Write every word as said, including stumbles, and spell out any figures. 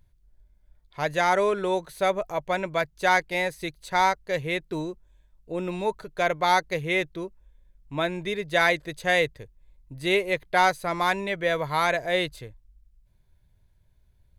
हजारो लोकसभ अपन बच्चाकेँ शिक्षाक हेतु उन्मुख करबाक हेतु मन्दिर जाइत छथि जे एकटा सामान्य व्यवहार अछि।